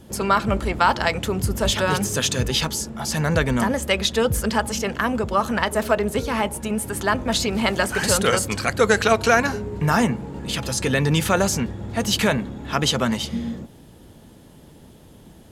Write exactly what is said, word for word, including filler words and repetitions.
zu machen und Privateigentum zu zerstören. Ich hab nichts zerstört, ich hab's auseinandergenommen. Dann ist er gestürzt und hat sich den Arm gebrochen, als er vor dem Sicherheitsdienst des Landmaschinenhändlers getürmt ist. Du hast einen Traktor geklaut, Kleiner? Nein, ich habe das Gelände nie verlassen. Hätte ich können, habe ich aber nicht.